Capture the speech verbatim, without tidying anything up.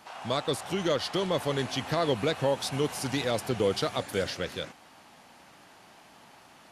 Markus Krüger, Stürmer von den Chicago Blackhawks, nutzte die erste deutsche Abwehrschwäche.